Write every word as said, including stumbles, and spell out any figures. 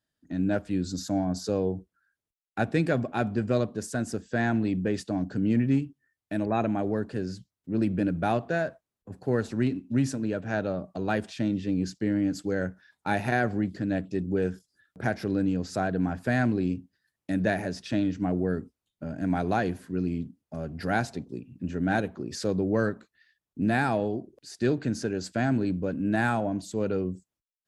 and nephews and so on. So I think I've, I've developed a sense of family based on community, and a lot of my work has really been about that. Of course, re recently I've had a, a life-changing experience where I have reconnected with patrilineal side of my family, and that has changed my work uh, and my life really uh, drastically and dramatically. So the work now still considers family, but now I'm sort of